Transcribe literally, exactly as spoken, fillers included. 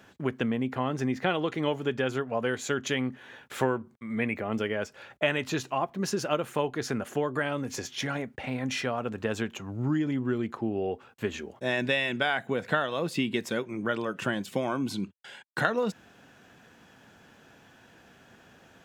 with the Minicons, and he's kind of looking over the desert while they're searching for Minicons, I guess. And it's just Optimus is out of focus in the foreground. It's this giant pan shot of the desert. It's really, really cool visual. And then back with Carlos, he gets out and Red Alert transforms, and Carlos